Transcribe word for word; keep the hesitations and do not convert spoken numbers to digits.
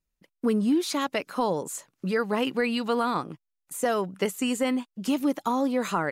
When you shop at Kohl's, you're right where you belong. So this season, give with all your heart